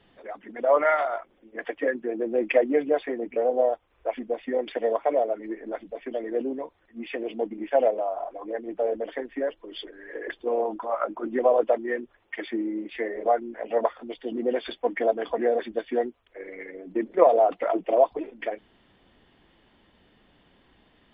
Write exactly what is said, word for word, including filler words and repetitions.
a primera hora, efectivamente, desde que ayer ya se declarara la situación, se rebajara la, la situación a nivel uno y se desmovilizara la, la unidad militar de emergencias, pues eh, esto conllevaba también que si se van rebajando estos niveles es porque la mejoría de la situación eh, dentro a la, al trabajo y al